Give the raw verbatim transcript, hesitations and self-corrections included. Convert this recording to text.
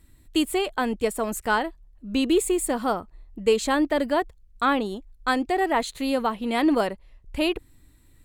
तिचे अंत्यसंस्कार बीबीसीसह देशांतर्गत आणि आंतरराष्ट्रीय वाहिन्यांवर थेट